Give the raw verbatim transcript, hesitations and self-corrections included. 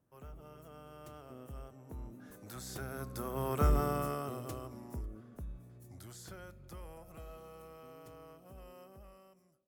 دوست دارم دوست دارم